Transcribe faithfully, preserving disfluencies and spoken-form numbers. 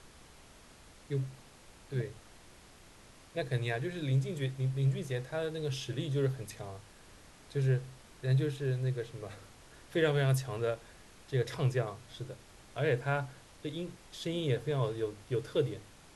又对，那肯定啊，就是林俊杰林林俊杰他的那个实力就是很强啊，就是人就是那个什么非常非常强的这个唱将，是的，而且他的音声音也非常有有有特点。